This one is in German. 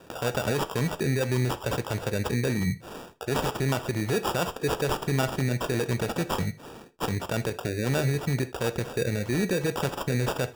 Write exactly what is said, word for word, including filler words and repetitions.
Heute Auskunft in der Bundespressekonferenz in Berlin. Größtes Thema für die Wirtschaft ist das Thema finanzielle Unterstützung. Zum Stand der Corona-Hilfen gibt heute für N R W der Wirtschaftsminister